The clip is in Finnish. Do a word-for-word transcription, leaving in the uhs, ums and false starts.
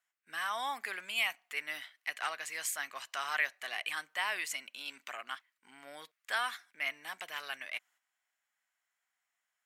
Mä oon kyllä miettinyt, että alkaisi jossain kohtaa harjoittelemaan ihan täysin improna, mutta mennäänpä tällä nyt.